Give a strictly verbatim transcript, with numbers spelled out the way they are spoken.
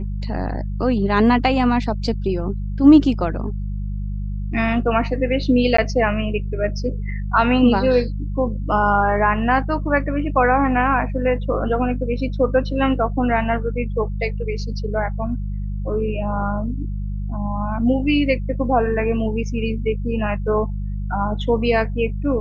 ওই রান্নাটাই আমার সবচেয়ে প্রিয়। তুমি কি করো? উম তোমার সাথে বেশ মিল আছে, আমি দেখতে পাচ্ছি। আমি বাহ। নিজেও একটু খুব আহ, রান্না তো খুব একটা বেশি করা হয় না আসলে। ছো- যখন একটু বেশি ছোট ছিলাম তখন রান্নার প্রতি ঝোঁকটা একটু বেশি ছিল। এখন ওই মুভি দেখতে খুব ভালো লাগে, মুভি সিরিজ দেখি, নয়তো আহ, ছবি আঁকি একটু।